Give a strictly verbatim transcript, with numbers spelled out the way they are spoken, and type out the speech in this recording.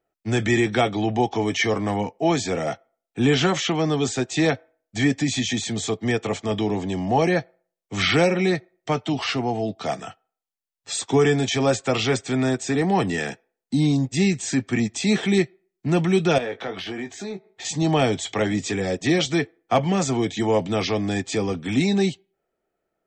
на берега глубокого Черного озера, лежавшего на высоте две тысячи семьсот метров над уровнем моря, в жерле потухшего вулкана. Вскоре началась торжественная церемония, и индейцы притихли, наблюдая, как жрецы снимают с правителя одежды, обмазывают его обнаженное тело глиной